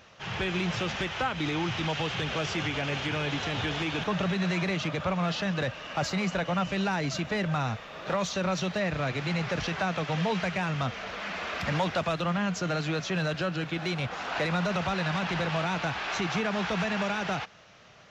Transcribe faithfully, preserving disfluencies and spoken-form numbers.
per l'insospettabile ultimo posto in classifica nel girone di Champions League. Il contropiede dei greci che provano a scendere a sinistra con Afellai, si ferma, cross rasoterra che viene intercettato con molta calma e molta padronanza della situazione da Giorgio Chiellini, che ha rimandato palle in avanti per Morata, si gira molto bene Morata.